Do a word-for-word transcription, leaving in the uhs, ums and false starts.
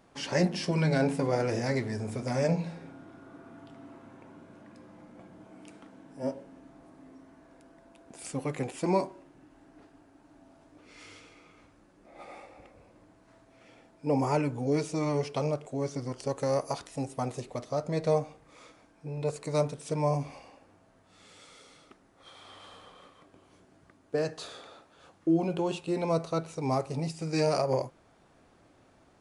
Scheint schon eine ganze Weile her gewesen zu sein. Ja. Zurück ins Zimmer. Normale Größe, Standardgröße, so ca. achtzehn, zwanzig Quadratmeter. Das gesamte Zimmer. Bett ohne durchgehende Matratze mag ich nicht so sehr, aber